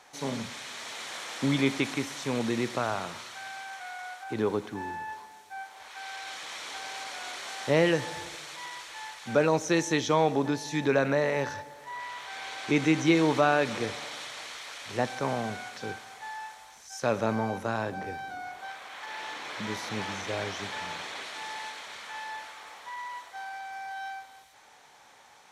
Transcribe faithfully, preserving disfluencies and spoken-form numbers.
où il était question des départs et de retour. Elle balançait ses jambes au-dessus de la mer et dédiait aux vagues l'attente savamment vague de son visage aigu.